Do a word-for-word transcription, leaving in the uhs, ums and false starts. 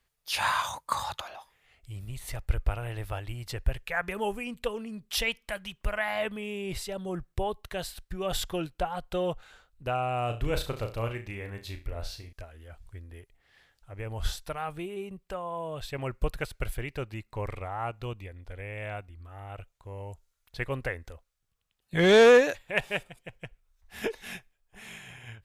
Ciao, Codolo. Inizia a preparare le valigie perché abbiamo vinto un'incetta di premi. Siamo il podcast più ascoltato da due ascoltatori di N G Plus Italia. Quindi abbiamo stravinto. Siamo il podcast preferito di Corrado, di Andrea, di Marco. Sei contento? Eh.